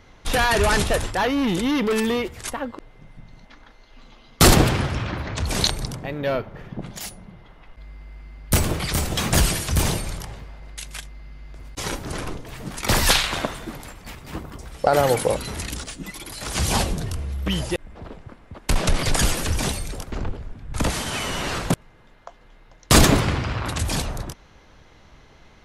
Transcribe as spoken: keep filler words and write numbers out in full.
Shot, one shot. Tadi, ih beli. Jago. Endok. Parah mo po. P J.